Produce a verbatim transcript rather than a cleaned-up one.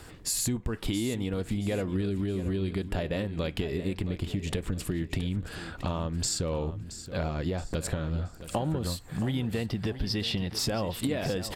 super key. And, you know, if you can get a really, really, really good tight end, like it, it can make a huge difference for your team. Um, so, uh, yeah, that's kind of almost reinvented the position itself. Yeah. Because